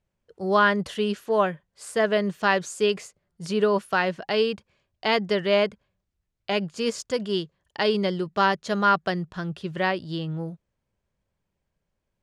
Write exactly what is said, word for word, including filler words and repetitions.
One three four seven five six zero five eight at the rate ꯑꯦꯛꯖꯤꯁꯇꯒꯤ ꯑꯩꯅ ꯂꯨꯄꯥ ꯆꯃꯥꯄꯟ ꯐꯪꯈꯤꯕ꯭ꯔꯥ ꯌꯦꯡꯉꯨ꯫